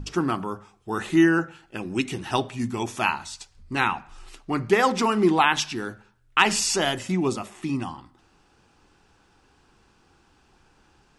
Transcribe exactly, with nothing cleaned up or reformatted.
Just remember, we're here and we can help you go fast. Now, when Dale joined me last year, I said he was a phenom.